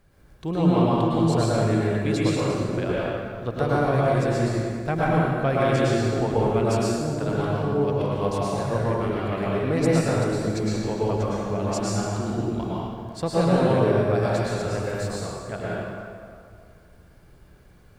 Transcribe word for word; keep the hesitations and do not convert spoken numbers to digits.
Tunnelma on tutun sävyinen viskoisuuppea, mutta tämä kaikillisesti tämän kaikillisesti huomioon välissä kuuntelemaan ulkoilua rohkeammin mestarisesti kohtauksen välissä tunnelmaa. Satainen oli vähäisessä ja